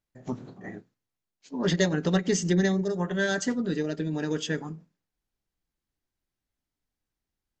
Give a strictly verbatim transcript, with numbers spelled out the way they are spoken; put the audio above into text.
ও সেটাই, মানে তোমার কি জীবনে এমন কোনো ঘটনা আছে বন্ধু যেগুলো তুমি মনে করছো এখন?